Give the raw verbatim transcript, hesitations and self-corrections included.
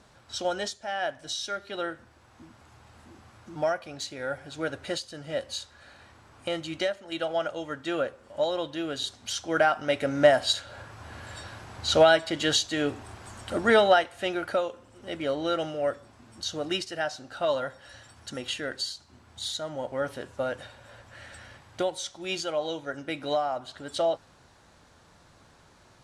So on this pad, the circular markings here is where the piston hits. And you definitely don't want to overdo it. All it'll do is squirt out and make a mess. So I like to just do a real light finger coat, maybe a little more, so at least it has some color to make sure it's somewhat worth it. But don't squeeze it all over it in big globs, because it's all